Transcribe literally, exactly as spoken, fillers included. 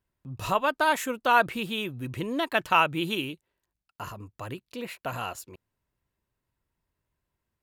भवता श्रुताभिः विभिन्नकथाभिः अहं परिक्लिष्टः अस्मि।